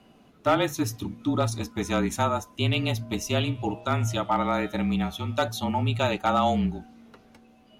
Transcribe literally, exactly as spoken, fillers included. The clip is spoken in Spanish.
Tales estructuras especializadas tienen especial importancia para la determinación taxonómica de cada hongo.